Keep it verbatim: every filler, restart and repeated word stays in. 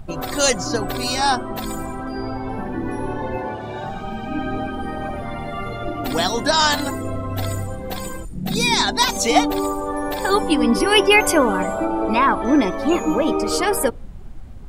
Be good, Sophia. Well done. Yeah, that's it. Hope you enjoyed your tour. Now Una can't wait to show Sophia.